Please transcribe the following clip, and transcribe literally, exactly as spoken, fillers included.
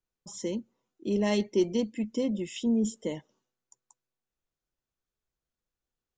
Il a été député du Finistère.